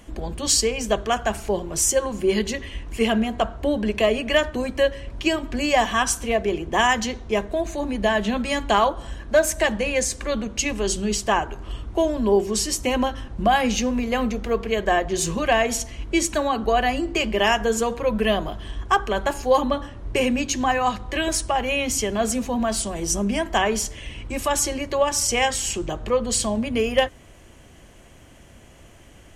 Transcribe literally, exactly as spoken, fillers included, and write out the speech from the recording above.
Ponto seis da plataforma Selo Verde, ferramenta pública e gratuita que amplia a rastreabilidade e a conformidade ambiental das cadeias produtivas no estado. Com o novo sistema, mais de um milhão de propriedades rurais estão agora integradas ao programa. A plataforma permite maior transparência nas informações ambientais e facilita o acesso da produção mineira